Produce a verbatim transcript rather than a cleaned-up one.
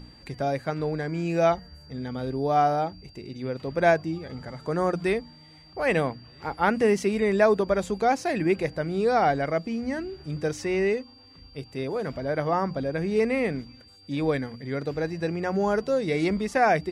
que estaba dejando una amiga en la madrugada, este Heriberto Prati, en Carrasco Norte. Bueno, a- antes de seguir en el auto para su casa, él ve que a esta amiga la rapiñan, intercede, este, bueno, palabras van, palabras vienen, y bueno, Heriberto Prati termina muerto, y ahí empieza este